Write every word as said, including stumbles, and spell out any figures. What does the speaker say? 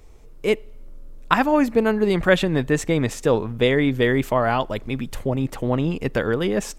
it, I've always been under the impression that this game is still very, very far out, like maybe twenty twenty at the earliest.